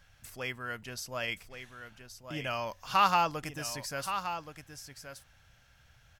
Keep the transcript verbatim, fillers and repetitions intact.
flavor of just like flavor of just like you know, haha, look at this success, haha, look at this success.